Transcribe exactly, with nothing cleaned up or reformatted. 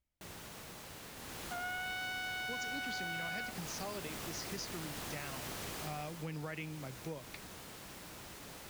Well, it's interesting, you know, I had to consolidate this history down uh, when writing my book.